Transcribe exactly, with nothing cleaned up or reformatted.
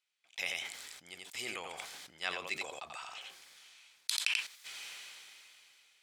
te nyithindo nyalo dhi go abal.